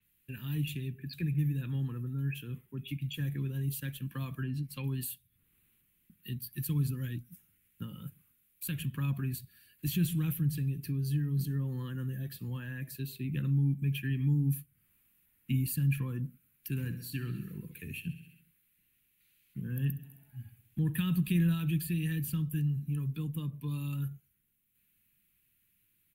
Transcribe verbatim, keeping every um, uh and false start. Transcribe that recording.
an eye shape, it's going to give you that moment of inertia, which you can check it with any section properties. It's always, it's it's always the right uh, section properties. It's just referencing it to a zero zero line on the X and Y axis. So you got to move, make sure you move the centroid to that zero zero location. All right. More complicated objects, say you had something, you know, built up, uh,